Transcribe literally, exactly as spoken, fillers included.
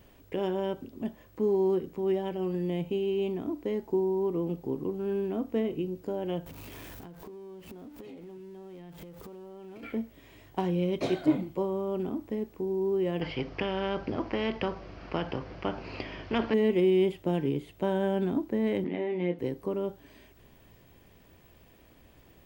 Pui puyaronne hinope kurun kurun nope inkara akus nope numno ya se koro nope ayeti kompo nope puyar sitap nope toppa toppa nope rispa rispa nope nenepe koro